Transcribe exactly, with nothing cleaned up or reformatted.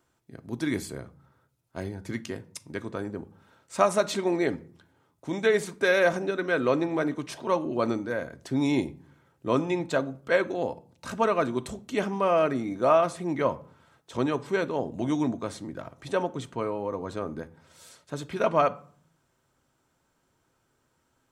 못 드리겠어요. 아니, 드릴게. 내 것도 아닌데 뭐. 사사칠공님, 군대에 있을 때 한여름에 러닝만 입고 축구를 하고 왔는데 등이 러닝 자국 빼고 타버려가지고 토끼 한 마리가 생겨 저녁 후에도 목욕을 못 갔습니다. 피자 먹고 싶어요 라고 하셨는데, 사실 피자 바,